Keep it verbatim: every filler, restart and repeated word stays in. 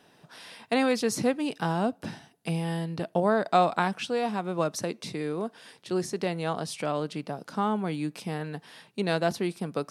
Anyways, just hit me up. And, or, oh, actually I have a website too, julissa danielle astrology dot com, where you can, you know, that's where you can book